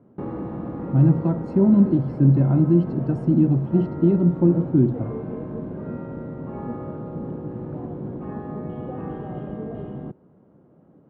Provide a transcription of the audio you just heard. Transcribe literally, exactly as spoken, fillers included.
Meine Fraktion und ich sind der Ansicht, dass sie ihre Pflicht ehrenvoll erfüllt hat.